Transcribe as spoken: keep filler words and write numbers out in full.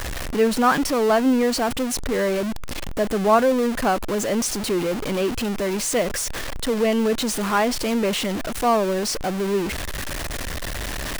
But it was not until eleven years after this period that the Waterloo Cup was instituted in eighteen thirty-six, to win which is the highest ambition of followers of the Leaf.